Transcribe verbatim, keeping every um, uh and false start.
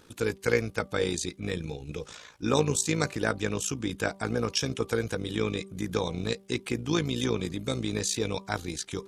oltre trenta paesi nel mondo. L'ONU stima che le abbiano subita almeno centotrenta milioni di donne e che due milioni di bambine siano a rischio